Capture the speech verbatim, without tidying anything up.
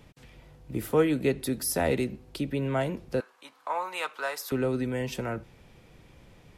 Before you get too excited, keep in mind that it only applies to low-dimensional